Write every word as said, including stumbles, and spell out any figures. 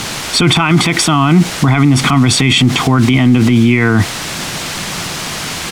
So time ticks on. We're having this conversation toward the end of the year.